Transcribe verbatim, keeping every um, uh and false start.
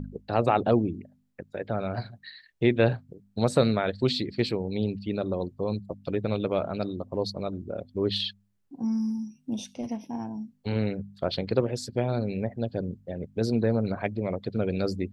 كنت هزعل قوي يعني. كانت ساعتها انا ايه ده؟ ومثلا ما عرفوش يقفشوا مين فينا اللي غلطان، فاضطريت انا اللي بقى انا اللي خلاص انا اللي في الوش. مم. مشكلة فعلا. امم فعشان كده بحس فعلا ان احنا كان يعني لازم دايما نحجم علاقتنا بالناس دي.